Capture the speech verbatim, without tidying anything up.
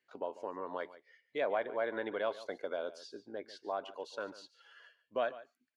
Cobalt Former. I'm like, yeah, why, why didn't anybody else think of that? It's, it makes logical sense. But